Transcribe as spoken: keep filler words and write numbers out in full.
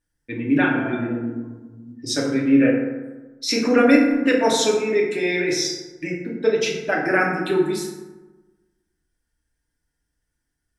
E di Milano, quindi ti saprei dire. Sicuramente posso dire che di tutte le città grandi che ho visto